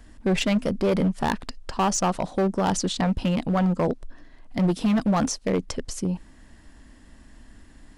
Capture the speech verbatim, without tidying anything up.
Roshenka did, in fact, toss off a whole glass of champagne at one gulp, and became at once very tipsy.